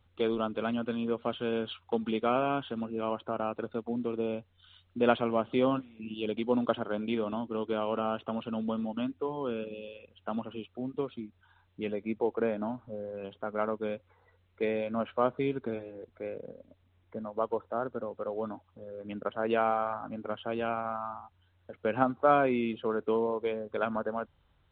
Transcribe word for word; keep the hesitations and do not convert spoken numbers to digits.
que durante el año ha tenido fases complicadas, hemos llegado a estar a trece puntos de, de la salvación y el equipo nunca se ha rendido, ¿no? Creo que ahora estamos en un buen momento, eh, estamos a seis puntos y, y el equipo cree, ¿no? Eh, está claro que, que no es fácil, que, que, que nos va a costar, pero pero bueno, eh, mientras haya mientras haya esperanza y sobre todo que, que las matemáticas